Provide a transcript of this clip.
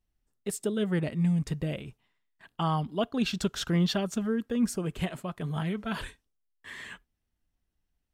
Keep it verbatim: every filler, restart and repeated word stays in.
It's delivered at noon today. Um, luckily, she took screenshots of everything, so they can't fucking lie about it.